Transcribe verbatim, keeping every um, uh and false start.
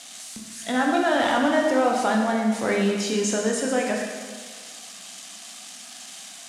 And I'm gonna I'm gonna throw a fun one in for you too. So this is like a